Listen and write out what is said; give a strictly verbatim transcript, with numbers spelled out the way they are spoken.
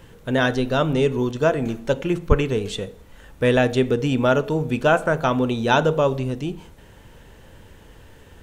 અને આજે ગામને રોજગારીની તકલીફ પડી રહી છે। પહેલાં જે બધી ઇમારતો વિકાસના કામોની યાદ અપાવતી હતી